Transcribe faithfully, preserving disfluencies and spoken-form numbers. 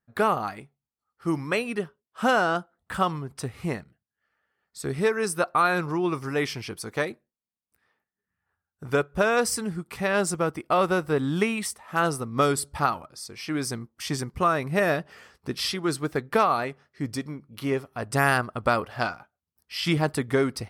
guy who made her come to him. So here is the iron rule of relationships, okay? The person who cares about the other the least has the most power. So she was in, she's implying here that she was with a guy who didn't give a damn about her. She had to go to